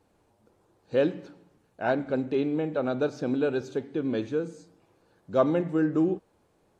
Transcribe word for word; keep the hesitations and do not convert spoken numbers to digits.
health and containment and other similar restrictive measures. Government will do